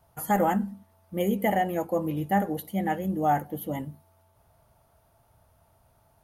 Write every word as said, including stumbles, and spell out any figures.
Azaroan, Mediterraneoko militar guztien agindua hartu zuen.